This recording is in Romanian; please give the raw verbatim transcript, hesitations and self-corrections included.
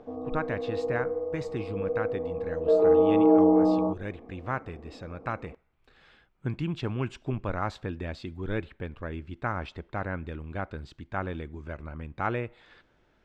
Cu toate acestea, peste jumătate dintre australieni au asigurări private de sănătate. În timp ce mulți cumpără astfel de asigurări pentru a evita așteptarea îndelungată în spitalele guvernamentale,